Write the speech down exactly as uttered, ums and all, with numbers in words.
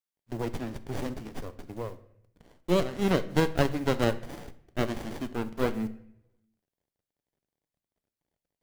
the way China is presenting itself to the world. Well, you know, that, I think that that's obviously super important.